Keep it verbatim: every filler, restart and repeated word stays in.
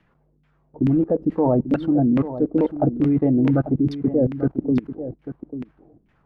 Komunikatzeko gaitasuna neurtzeko hartu diren hainbat irizpide aztertuko ditu.